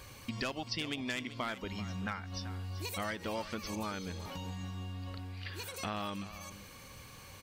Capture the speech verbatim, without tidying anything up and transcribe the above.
He's double teaming ninety-five, but he's not. All right, the offensive lineman. Um,